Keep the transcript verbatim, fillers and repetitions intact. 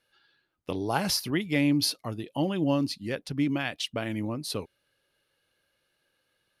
The last three games are the only ones yet to be matched by anyone. So